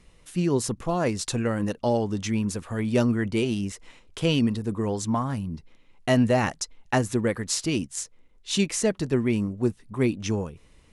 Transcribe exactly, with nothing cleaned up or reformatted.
feels surprised to learn that all the dreams of her younger days came into the girl's mind, and that, as the record states, she accepted the ring with great joy.